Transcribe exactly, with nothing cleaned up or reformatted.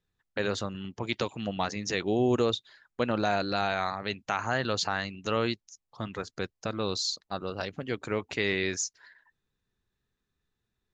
pero son un poquito como más inseguros. Bueno, la, la ventaja de los Android con respecto a los, a los iPhone, yo creo que es